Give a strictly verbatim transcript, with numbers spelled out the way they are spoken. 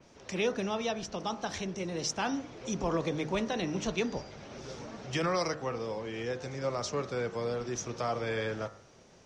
Creo que no había visto tanta gente en el stand y por lo que me cuentan en mucho tiempo. Yo no lo recuerdo y he tenido la suerte de poder disfrutar de la